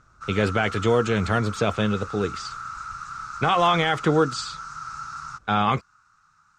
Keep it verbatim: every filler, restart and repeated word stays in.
He goes back to Georgia and turns himself into the police. Not long afterwards, uh,